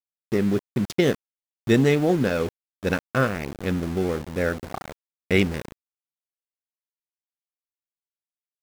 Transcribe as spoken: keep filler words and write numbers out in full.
them with contempt. Then they will know that I am the Lord their God. Amen.